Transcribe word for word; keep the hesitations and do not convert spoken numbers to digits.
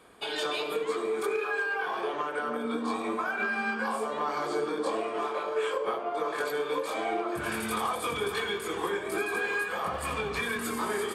Chocolate legit. All of my diamonds legit. All of my houses legit. Rock the cash legit. I'm so legit to quit it. I'm so legit to quit it.